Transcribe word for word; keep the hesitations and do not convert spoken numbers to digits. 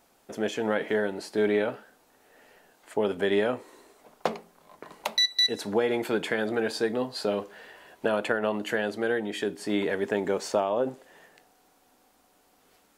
Transmission right here in the studio for the video. It's waiting for the transmitter signal, so now I turn on the transmitter and you should see everything go solid.